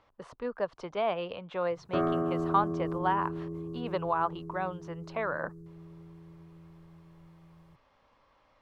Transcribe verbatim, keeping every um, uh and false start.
The spook of today enjoys making his haunted laugh, even while he groans in terror.